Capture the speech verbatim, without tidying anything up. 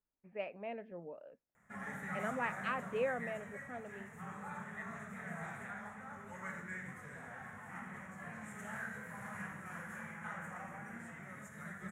exact manager was. And I'm like, I dare a manager come to me.